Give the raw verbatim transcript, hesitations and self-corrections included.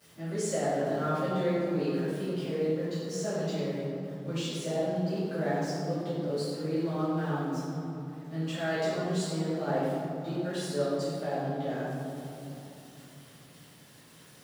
Every Sabbath, and often during the week, her feet carried her to the cemetery, where she sat in the deep grass and looked at those three long mounds, and tried to understand life, deeper still to fathom death.